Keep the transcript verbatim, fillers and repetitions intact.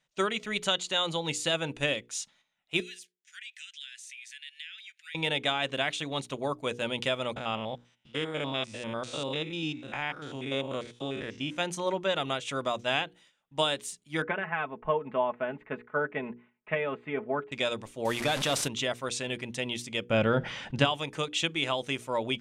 thirty-three touchdowns, only seven picks. He was pretty good last season, and now you bring in a guy that actually wants to work with him in Kevin O'Connell. So maybe the Packers will be able to slow their defense a little bit. I'm not sure about that. But you're going to have a potent offense because Kirk and K O C have worked together before. You got Justin Jefferson, who continues to get better. Dalvin Cook should be healthy for a week